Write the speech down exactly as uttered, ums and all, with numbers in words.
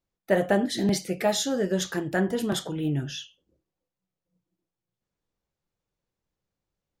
tratándose en este caso de dos cantantes masculinos.